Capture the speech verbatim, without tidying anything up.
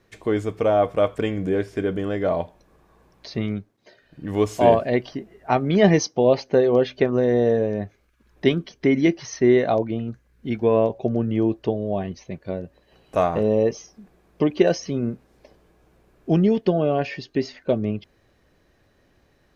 coisa pra, pra aprender, acho que seria bem legal. Sim. E Ó, você? é que a minha resposta, eu acho que ela é. Tem que, teria que ser alguém igual como Newton ou Einstein, cara. Tá. É, s- porque assim, o Newton eu acho especificamente